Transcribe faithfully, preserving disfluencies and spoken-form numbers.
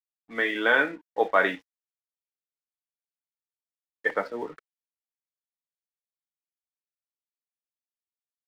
Milán o París. ¿Estás seguro?